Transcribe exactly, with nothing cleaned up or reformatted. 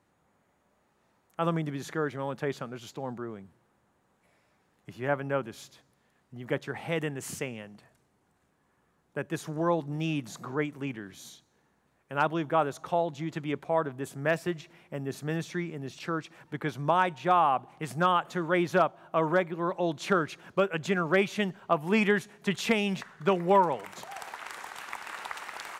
I don't mean to be discouraging. I want to tell you something. There's a storm brewing. If you haven't noticed, and you've got your head in the sand, that this world needs great leaders. And I believe God has called you to be a part of this message and this ministry in this church, because my job is not to raise up a regular old church, but a generation of leaders to change the world.